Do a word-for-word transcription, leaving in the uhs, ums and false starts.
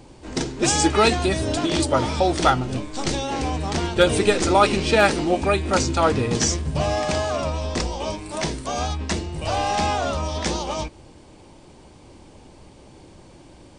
This is a great gift to be used by the whole family. Don't forget to like and share for more great present ideas.